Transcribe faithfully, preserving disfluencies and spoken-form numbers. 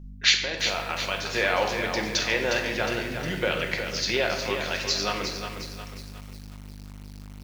Später arbeitete er auch mit dem Trainer Jan Lüberg sehr erfolgreich zusammen.